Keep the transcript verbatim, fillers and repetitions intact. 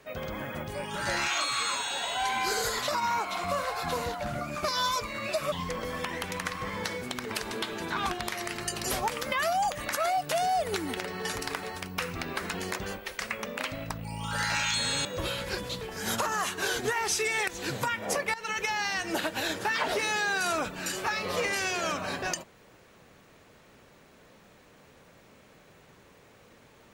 She is back together again. Thank you. Thank you.